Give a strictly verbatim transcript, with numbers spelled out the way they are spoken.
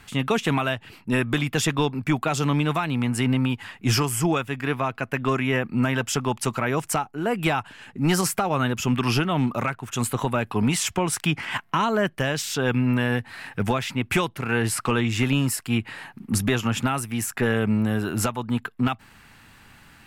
gościem, ale byli też jego piłkarze nominowani, między innymi Josue wygrywa kategorię najlepszego obcokrajowca. Legia nie została najlepszą drużyną, Raków Częstochowa jako mistrz Polski, ale też właśnie Piotr z kolei Zieliński, zbieżność nazwisk, zawodnik na